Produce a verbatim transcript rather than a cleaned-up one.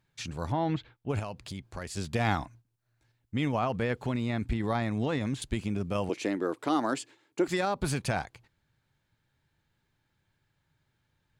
for homes would help keep prices down. Meanwhile, Bay of Quinte M P Ryan Williams, speaking to the Belleville Chamber of Commerce, took the opposite tack.